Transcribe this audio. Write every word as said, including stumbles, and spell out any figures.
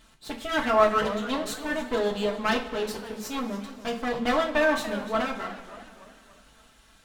Secure, however, in the inscrutability of my place of concealment, I felt no embarrassment whatever.